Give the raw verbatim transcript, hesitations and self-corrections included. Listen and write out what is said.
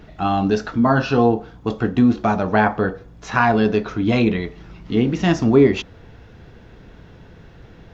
Um, this commercial was produced by the rapper Tyler, the Creator. Yeah, he be saying some weird shit.